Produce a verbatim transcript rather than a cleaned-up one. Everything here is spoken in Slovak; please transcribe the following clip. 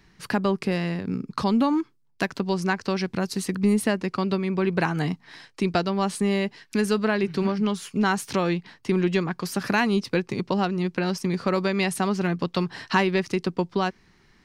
v kabelke kondom, tak to bol znak toho, že pracuje sex-minister a tie kondomy boli brané. Tým pádom vlastne sme zobrali tú možnosť, nástroj tým ľuďom, ako sa chrániť pred tými pohlavnými prenosnými chorobami a samozrejme potom há í vé v tejto populácii.